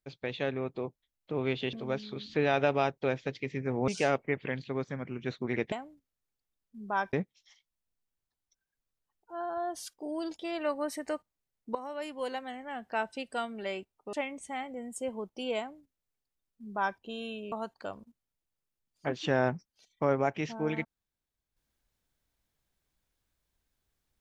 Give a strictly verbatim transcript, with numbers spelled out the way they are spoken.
Special हो तो तो विशेष तो बस हम्म, उससे ज्यादा बात तो ऐसा किसी से हो नहीं, क्या आपके फ्रेंड्स लोगों से, मतलब जो स्कूल के बाकी थे। स्कूल के लोगों से तो बहुत, वही बोला मैंने ना, काफी कम, लाइक फ्रेंड्स हैं जिनसे होती है, बाकी बहुत कम। अच्छा, और बाकी स्कूल के हाँ।